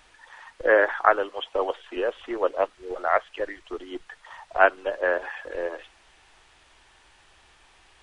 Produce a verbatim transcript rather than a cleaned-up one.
على المستوى السياسي والأمني والعسكري تريد أن